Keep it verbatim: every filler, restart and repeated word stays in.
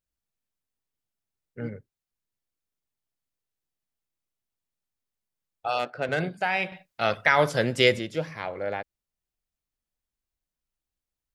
嗯，呃，可能在呃高层阶级就好了啦。